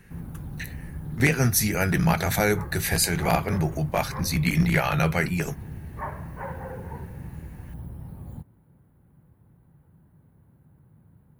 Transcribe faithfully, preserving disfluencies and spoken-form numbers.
Während sie an dem Marterpfahl gefesselt waren, beobachten sie die Indianer bei ihr.